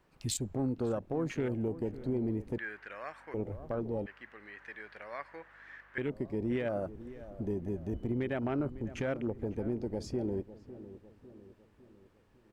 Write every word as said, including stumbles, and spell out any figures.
Y su punto de apoyo es lo que actúa el Ministerio de Trabajo, el respaldo al equipo del Ministerio de Trabajo, pero que quería de, de, de primera mano escuchar los planteamientos que hacían los